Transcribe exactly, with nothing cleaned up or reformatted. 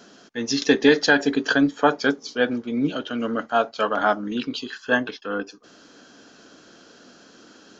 Wenn sich der derzeitige Trend fortsetzt, werden wir nie autonome Fahrzeuge haben, lediglich ferngesteuerte.